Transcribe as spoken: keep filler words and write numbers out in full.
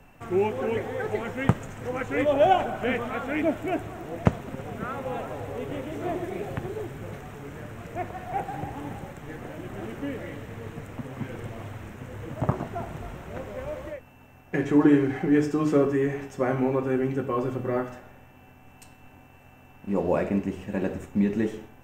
Goed, goed. Kom maar, Fried. Kom maar, Fried. Nee, maar Fried. Hey Julie, wie hast du so die zwei Monate Winterpause verbracht? Ja, eigentlich relativ gemütlich.